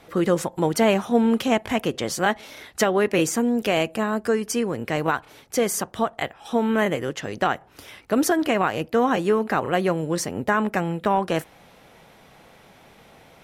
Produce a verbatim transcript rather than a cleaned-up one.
配套服務即係 home care packages 咧，就會被新嘅家居支援計劃即係 support at home 咧嚟到取代。咁新計劃亦都係要求咧用戶承擔更多嘅